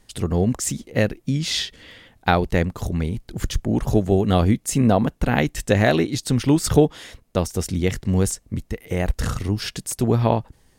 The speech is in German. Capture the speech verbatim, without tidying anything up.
Astronom gewesen. Er ist auch dem Komet auf die Spur gekommen, der nach heute seinen Namen trägt. Der Halley ist zum Schluss gekommen, dass das Licht muss mit der Erdkruste zu tun haben.